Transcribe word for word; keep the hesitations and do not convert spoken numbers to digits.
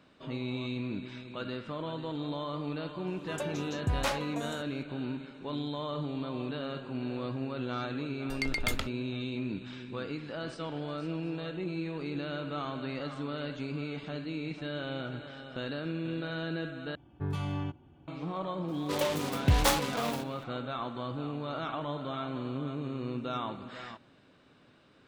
قد فرض الله لكم تحلة أيمانكم والله مولاكم وهو العليم الحكيم. وإذ أسر النبي إلى بعض أزواجه حديثا فلما نبأ أظهره الله عليه عرف بعضه وأعرض عن بعض